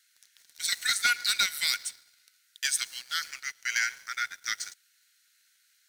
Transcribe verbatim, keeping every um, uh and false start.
Mister President, under V A T is about nine hundred billion under the taxes.